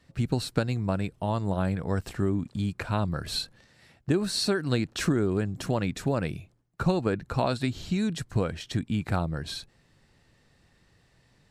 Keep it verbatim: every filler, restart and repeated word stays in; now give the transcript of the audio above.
people spending money online or through e-commerce. This was certainly true in twenty twenty. COVID caused a huge push to e-commerce.